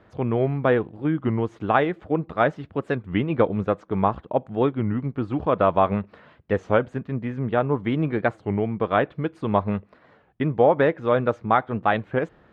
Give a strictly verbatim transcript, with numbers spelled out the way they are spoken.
Gastronomen bei Rühgenuss Live rund dreißig Prozent weniger Umsatz gemacht, obwohl genügend Besucher da waren. Deshalb sind in diesem Jahr nur wenige Gastronomen bereit, mitzumachen. In Borbeck sollen das Markt- und Weinfest